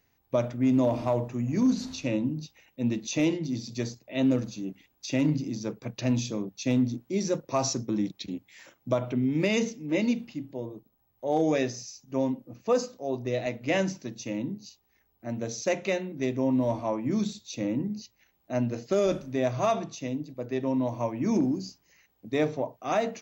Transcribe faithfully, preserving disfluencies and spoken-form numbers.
but we know how to use change, and the change is just energy. Change is a potential. Change is a possibility. But many people always don't, first of all, they're against the change. And the second, they don't know how to use change. And the third, they have change, but they don't know how to use. Therefore, I